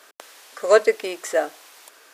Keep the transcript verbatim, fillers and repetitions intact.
그것도 기획사.